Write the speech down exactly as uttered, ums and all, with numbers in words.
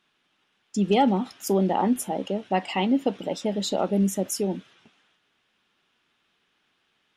Die Wehrmacht, so in der Anzeige, war keine verbrecherische Organisation.